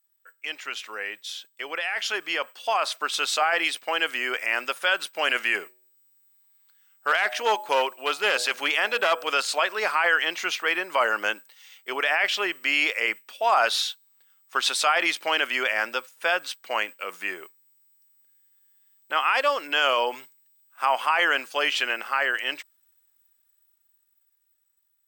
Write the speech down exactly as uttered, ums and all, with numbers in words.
interest rates, it would actually be a plus for society's point of view and the Fed's point of view. Her actual quote was this: if we ended up with a slightly higher interest rate environment, it would actually be a plus for society's point of view and the Fed's point of view. Now, I don't know how higher inflation and higher interest